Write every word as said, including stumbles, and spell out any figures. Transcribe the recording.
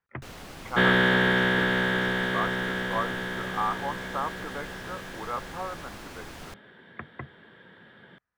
Beispielsweise für Ahornstabgewächse oder Palmengewächse.